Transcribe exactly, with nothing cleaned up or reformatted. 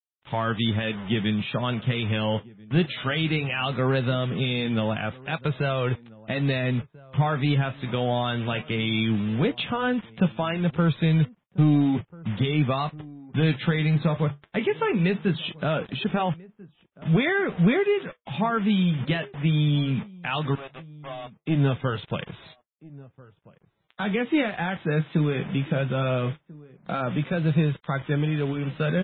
Harvey had given Sean Cahill the trading algorithm in the last episode, and then Harvey has to go on like a witch hunt to find the person who gave up the trading software. I guess I missed this, uh, Chappelle. Where where did Harvey get the algorithm from in the first place? In the first place, I guess he had access to it because of uh, because of his proximity to William Sutter.